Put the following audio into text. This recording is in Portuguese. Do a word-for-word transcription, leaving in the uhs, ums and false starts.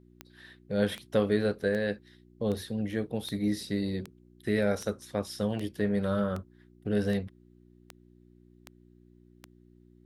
Eu acho que talvez até, pô, se um dia eu conseguisse ter a satisfação de terminar, por exemplo,